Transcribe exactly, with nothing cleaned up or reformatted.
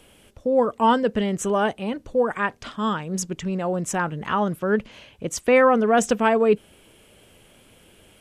Poor on the peninsula and poor at times between Owen Sound and Allenford. It's fair on the rest of Highway